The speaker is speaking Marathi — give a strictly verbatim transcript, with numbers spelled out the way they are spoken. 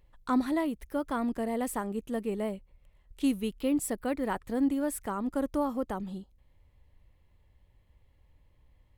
आम्हाला इतकं काम करायला सांगितलं गेलंय की वीकेंडसकट रात्रंदिवस काम करतो आहोत आम्ही.